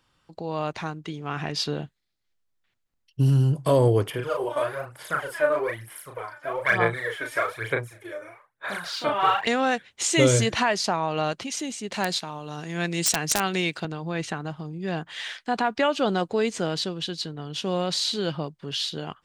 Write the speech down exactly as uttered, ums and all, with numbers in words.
过汤底吗？还是嗯，哦，我觉得我好像算是猜到过一次吧，但我感觉啊？那个是小学生级别的。哦，是吗？因为信息对，太少了，听信息太少了，因为你想象力可能会想得很远。那它标准的规则是不是只能说是和不是啊？